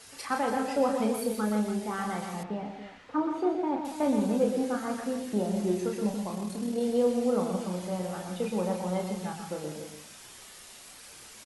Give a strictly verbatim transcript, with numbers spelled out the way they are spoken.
茶百道是我很喜欢的一家奶茶店，他们现在在你那个地方还可以点，比如说什么黄金椰椰乌龙什么之类的嘛，这是我在国内经常喝的。